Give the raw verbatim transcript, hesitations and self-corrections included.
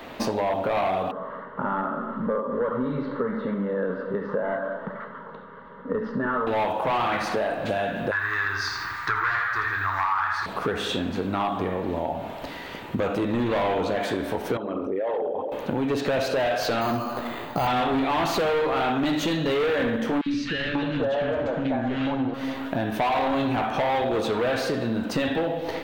It's the law of God. Uh, but what he's preaching is is that it's now the law of Christ that, that, that is directive in the lives of Christians and not the old law. But the new law was actually the fulfillment of the old. And we discussed that some. Uh, we also uh, mentioned there in twenty-seven and following how Paul was arrested in the temple